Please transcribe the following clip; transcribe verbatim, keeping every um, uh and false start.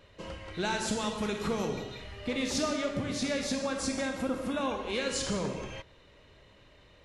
Last one for the crew. Can you show your appreciation once again for the flow? Yes, crew.